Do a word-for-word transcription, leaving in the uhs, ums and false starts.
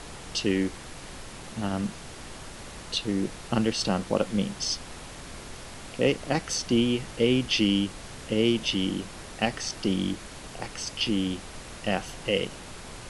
to um, to understand what it means. Okay, xd, ag, ag, xd, xg, fa.